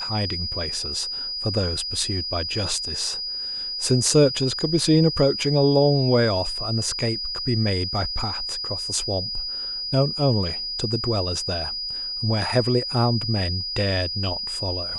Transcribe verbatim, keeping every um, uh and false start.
hiding places for those pursued by justice, since searchers could be seen approaching a long way off and escape could be made by paths across the swamp, known only to the dwellers there, and where heavily armed men dared not follow.